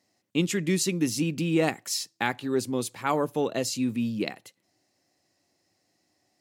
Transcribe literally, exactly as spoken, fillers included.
Introducing the Z D X, Acura's most powerful S U V yet.